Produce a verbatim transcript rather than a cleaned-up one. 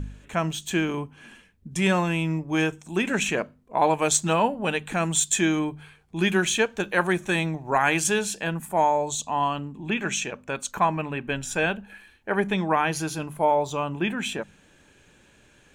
comes to dealing with leadership. All of us know when it comes to leadership that everything rises and falls on leadership. That's commonly been said. Everything rises and falls on leadership.